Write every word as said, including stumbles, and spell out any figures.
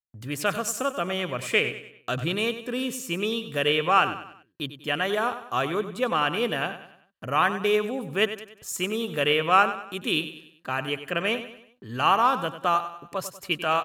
द्विसहस्रतमे वर्षे अभिनेत्री सिमी गरेवाल् इत्यनया आयोज्यमानेन राण्डेवु विथ् सिमी गरेवाल् इति कार्यक्रमे लारा दत्ता उपस्थिता